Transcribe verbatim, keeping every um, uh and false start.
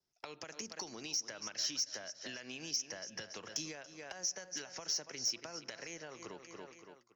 El Partit Comunista Marxista Leninista de Turquia ha estat la força principal darrere el grup.